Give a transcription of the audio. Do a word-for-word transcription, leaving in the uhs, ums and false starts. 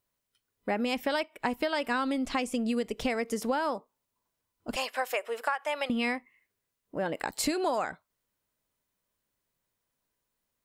Remy, I feel like I feel like I'm enticing you with the carrots as well. Okay, perfect. We've got them in here. We only got two more.